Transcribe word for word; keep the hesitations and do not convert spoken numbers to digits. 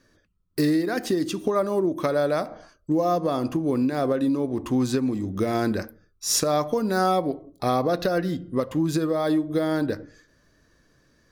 era kyekikola n'olukalala lw'abantu bonna abalina obutuuze mu Uganda ssaako n'abo abatali batuuze ba Uganda